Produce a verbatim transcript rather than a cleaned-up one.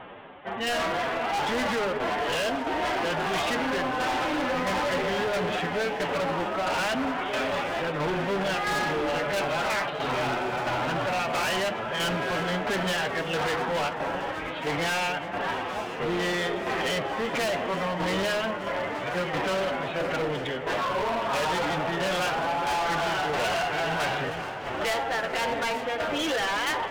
Jujur, ya, dan disiplin dengan kejujuran sipil, keterbukaan dan hubungan agar antara rakyat dan pemimpinnya akan lebih kuat, sehingga di etika ekonominya betul-betul bisa terwujud. Jadi intinya lah kejujuran masih. Berdasarkan Pancasila,